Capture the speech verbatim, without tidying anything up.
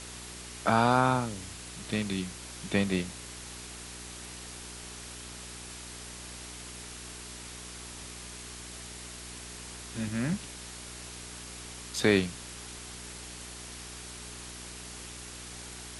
Ah, entendi, entendi. Uhum, sei.